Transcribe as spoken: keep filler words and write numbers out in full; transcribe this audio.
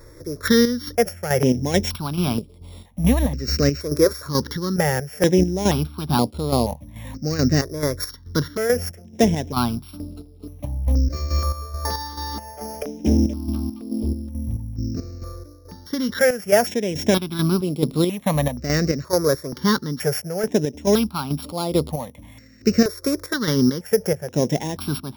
Because it's Friday, March twenty-eighth. New legislation gives hope to a man serving life without parole. More on that next. But first, the headlines. City crews yesterday started removing debris from an abandoned homeless encampment just north of the Torrey Pines glider port. Because steep terrain makes it difficult to access with